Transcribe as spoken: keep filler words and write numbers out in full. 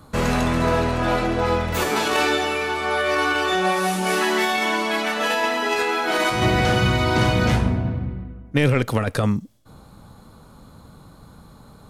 நேயர்களுக்கு வணக்கம்.